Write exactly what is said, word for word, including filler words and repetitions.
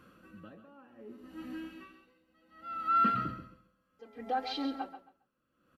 Bye-bye. The production of